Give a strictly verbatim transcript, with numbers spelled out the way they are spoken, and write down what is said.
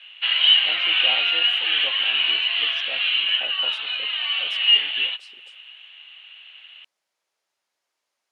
Manche Gase verursachen einen wesentlich stärkeren Treibhauseffekt als Kohlendioxid.